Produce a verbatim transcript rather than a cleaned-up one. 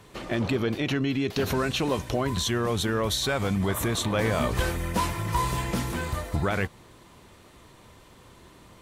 and give an intermediate differential of zero point zero zero seven with this layout. Radical